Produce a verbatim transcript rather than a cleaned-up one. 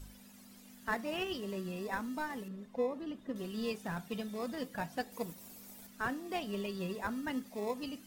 அதே இலையை அம்பாளின் கோவிலுக்கு வெளியே சாப்பிடும்போது கசக்கும். அந்த இலையை அம்மன் கோவிலுக்கு